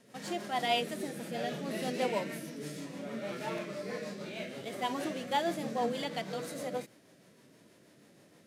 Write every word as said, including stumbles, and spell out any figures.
Para esta sensacional función de Vox. Estamos ubicados en Coahuila catorce cero.